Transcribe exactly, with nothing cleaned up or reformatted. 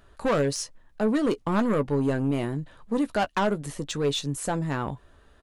Of course, a really honorable young man would have got out of the situation somehow.